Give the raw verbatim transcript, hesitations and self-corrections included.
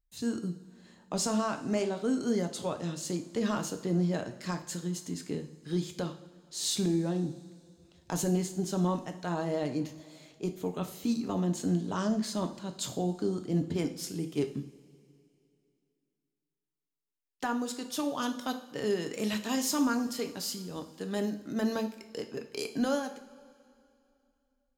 Og så har maleriet, jeg tror, jeg har set, det har så den her karakteristiske Richter-sløring. Altså næsten som om, at der er et, et fotografi, hvor man sådan langsomt har trukket en pensel igennem. Der er måske to andre, øh, eller der er så mange ting at sige om det, men, men man, øh, noget af